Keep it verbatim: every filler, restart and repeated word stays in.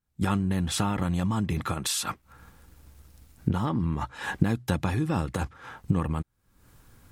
Jannen, Saaran ja Mandin kanssa. Namma, näyttääpä hyvältä, Norman.